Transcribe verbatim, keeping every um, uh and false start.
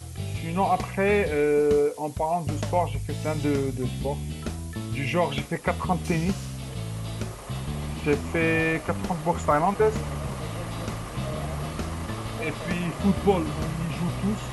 Sinon, après, euh, en parlant de sport, j'ai fait plein de, de sports. Du genre, j'ai fait quatre ans de tennis, j'ai fait quatre ans de boxe thaïlandaise, et puis football, on y joue tous.